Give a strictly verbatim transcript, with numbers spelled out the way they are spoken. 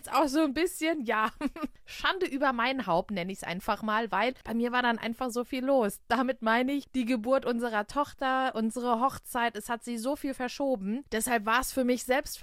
auch so ein bisschen, ja, Schande über mein Haupt, nenne ich es einfach mal, weil bei mir war dann einfach so viel los. Damit meine ich die Geburt unserer Tochter, unsere Hochzeit, es hat sich so viel verschoben. Deshalb war es für mich selbstverständlich,